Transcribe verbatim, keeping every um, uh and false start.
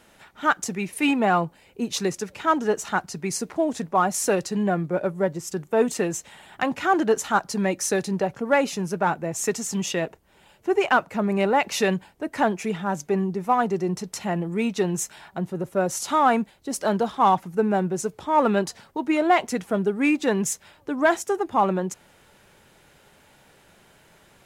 had to be female. Each list of candidates had to be supported by a certain number of registered voters, and candidates had to make certain declarations about their citizenship. For the upcoming election, the country has been divided into ten regions, and for the first time, just under half of the members of parliament will be elected from the regions. The rest of the parliament